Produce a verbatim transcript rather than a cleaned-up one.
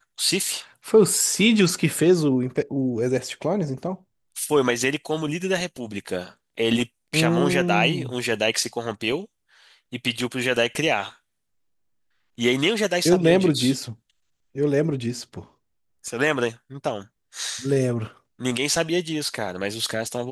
O Sif? Foi o Sidious que fez o, Impe- o Exército de Clones, então? Foi, mas ele, como líder da República, ele chamou um Jedi, Hum, um Jedi que se corrompeu, e pediu pro Jedi criar. E aí nem os Jedi eu sabiam lembro disso. disso. Eu lembro disso, pô. Você lembra, né? Então, Lembro. ninguém sabia disso, cara, mas os caras estavam